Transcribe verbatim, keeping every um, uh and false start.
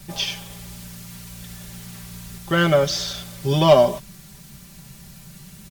which grant us love.